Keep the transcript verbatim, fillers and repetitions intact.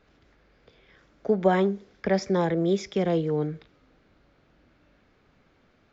кубань красноармейский район